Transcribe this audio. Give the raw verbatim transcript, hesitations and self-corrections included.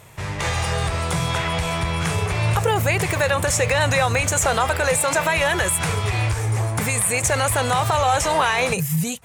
Aproveita que o verão está chegando e aumente a sua nova coleção de Havaianas. Visite a nossa nova loja online, Vic